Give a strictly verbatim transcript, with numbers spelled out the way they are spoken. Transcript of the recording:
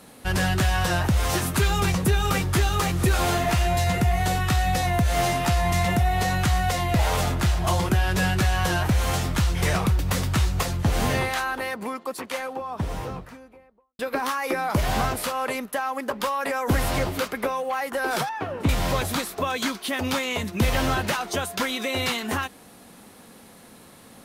불꽃을 깨워 더 크게 저가 higher 망설임 따윈 다 버려 risk it flip it go wider deep voice whisper you can win 내려놔 doubt just breathe in